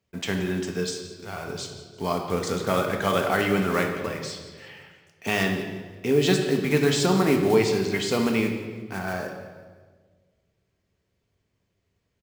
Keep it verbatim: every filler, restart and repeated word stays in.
and turned it into this uh, this blog post. I was called it, I called it "Are You in the Right Place?" And it was just because there's so many voices, there's so many uh,